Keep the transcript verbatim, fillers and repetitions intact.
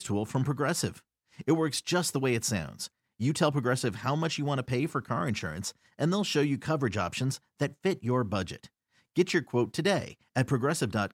tool from Progressive. It works just the way it sounds. You tell Progressive how much you want to pay for car insurance, and they'll show you coverage options that fit your budget. Get your quote today at progressive dot